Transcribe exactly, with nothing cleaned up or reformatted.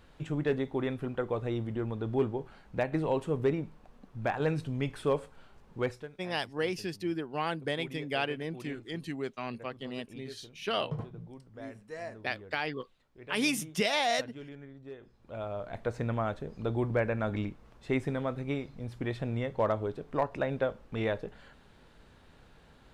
এই ছবিটা যে কোরিয়ান ফিল্মটার কথা এই ভিডিওর মধ্যে বলবো, that is also a very balanced mix of Western thing that racist dude that Ron Bennington got it into into with on fucking Anthony's show. The good, bad, that guy. He's dead. যে একটা cinema আছে the good bad and আগলি, সেই cinema থেকে inspiration নিয়ে করা হয়েছে। Plot লাইনটা এই আছে।